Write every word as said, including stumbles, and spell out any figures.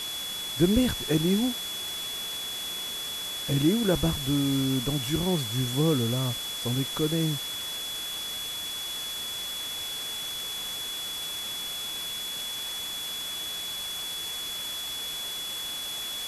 De merde, elle est où? Elle est où la barre de d'endurance du vol là? Sans déconner.